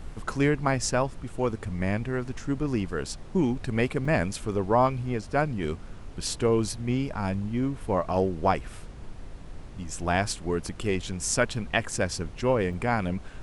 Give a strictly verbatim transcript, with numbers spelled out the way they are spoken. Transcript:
have cleared myself before the commander of the true believers, who, to make amends for the wrong he has done you, bestows me on you for a wife." These last words occasioned such an excess of joy in Ganem